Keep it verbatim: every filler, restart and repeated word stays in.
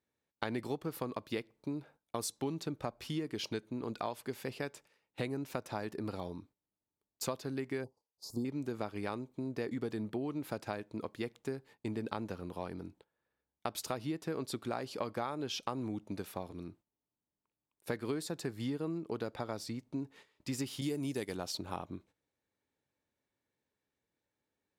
Eine Gruppe von Objekten, aus buntem Papier geschnitten und aufgefächert, hängen verteilt im Raum. Zottelige, schwebende Varianten der über den Boden verteilten Objekte in den anderen Räumen. Abstrahierte und zugleich organisch anmutende Formen. Vergrößerte Viren oder Parasiten, die sich hier niedergelassen haben.